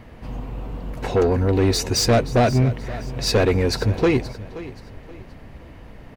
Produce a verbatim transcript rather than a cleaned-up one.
Pull and release the Set button. Setting is complete.